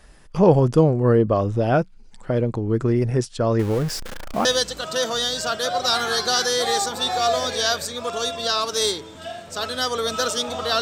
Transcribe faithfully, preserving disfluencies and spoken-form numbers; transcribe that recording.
Oh, don't worry about that, cried Uncle Wiggily in his jolly voice.